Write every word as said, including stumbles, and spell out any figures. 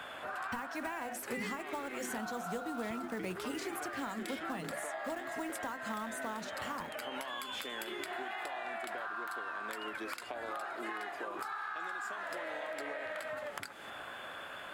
Pack your bags with high-quality essentials you'll be wearing for vacations to come with Quince. Go to quince.com slash pack. Her mom, Sharon, would crawl into bed with her, and they would just cuddle up really close. And then at some point along the way,